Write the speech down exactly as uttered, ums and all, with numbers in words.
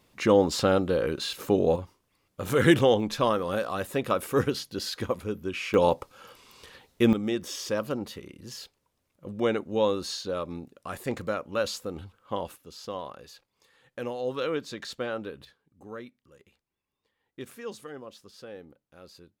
John Sandoz for a very long time. I, I think I first discovered the shop in the mid-seventies when it was, um, I think, about less than half the size. And although it's expanded greatly, it feels very much the same as it